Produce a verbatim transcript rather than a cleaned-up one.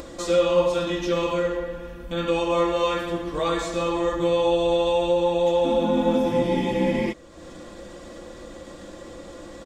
ourselves and each other, and all our life to Christ our God.